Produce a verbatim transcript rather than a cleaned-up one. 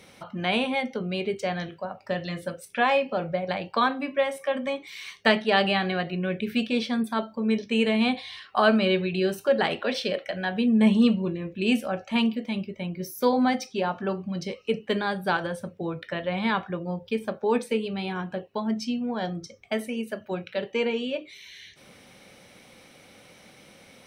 आप नए हैं तो मेरे चैनल को आप कर लें सब्सक्राइब और बेल आइकॉन भी प्रेस कर दें ताकि आगे आने वाली नोटिफिकेशंस आपको मिलती रहें, और मेरे वीडियोस को लाइक और शेयर करना भी नहीं भूलें प्लीज़। और thank you thank you thank you so much कि आप लोग मुझे इतना ज़्यादा सपोर्ट कर रहे हैं। आप लोगों के सपोर्ट से ही मैं यहाँ तक पहुँची हूँ और मुझे ऐसे ही सपोर्ट करते रहिए।